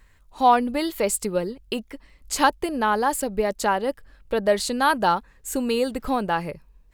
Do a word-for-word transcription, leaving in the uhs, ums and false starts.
Hornbill festival ਇੱਕ ਛੱਤ ਨਾਲਾਂ ਸਭਿਆਚਾਰਕ ਪ੍ਰਦਰਸ਼ਨਾਂ ਦਾ ਸੁਮੇਲ ਦਿਖਾਉਂਦਾ ਹੈ।